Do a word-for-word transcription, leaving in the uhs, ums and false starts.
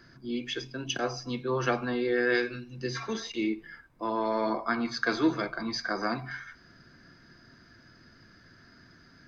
i przez ten czas nie było żadnej dyskusji o ani wskazówek, ani wskazań.